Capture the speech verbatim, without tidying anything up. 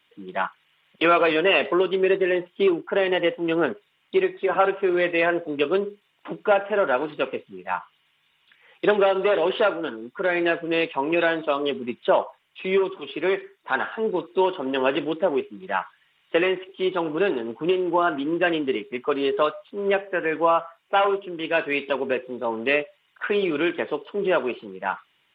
있습니다. 이와 관련해 볼로디미르 젤렌스키 우크라이나 대통령은 키르키 하르키우에 대한 공격은 국가 테러라고 지적했습니다. 이런 가운데 러시아군은 우크라이나군의 격렬한 저항에 부딪혀 주요 도시를 단 한 곳도 점령하지 못하고 있습니다. 젤렌스키 정부는 군인과 민간인들이 길거리에서 침략자들과 싸울 준비가 돼 있다고 밝힌 가운데 그 이유를 계속 통제하고 있습니다.